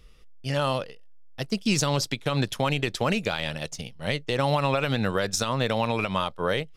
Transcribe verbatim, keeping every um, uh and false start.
you know, I think he's almost become the twenty to twenty guy on that team, right? They don't want to let him in the red zone. They don't want to let him operate.